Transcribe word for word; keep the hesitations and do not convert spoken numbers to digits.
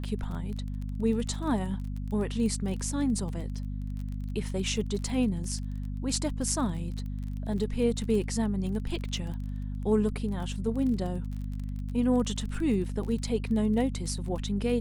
occupied, we retire, or at least make signs of it. If they should detain us, we step aside and appear to be examining a picture or looking out of the window, in order to prove that we take no notice of what engages